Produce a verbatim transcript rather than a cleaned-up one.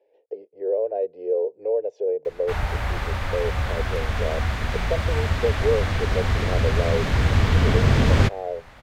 the, your own ideal, nor necessarily the most prestigious, most high-paying job, but something that works that lets you have a life, that lets you have